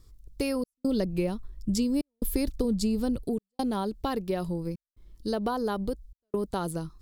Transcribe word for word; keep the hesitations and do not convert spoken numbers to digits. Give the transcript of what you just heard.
ਤੇ ਉਸਨੂੰ ਲੱਗਿਆ ਜਿਵੇਂ ਉਹ ਫਿਰ ਤੋਂ ਜੀਵਨ ਊਰਜਾ ਨਾਲ ਭਰ ਗਿਆ ਹੋਵੇ, ਲਬਾਲਬ ਤਰੋ ਤਾਜ਼ਾ।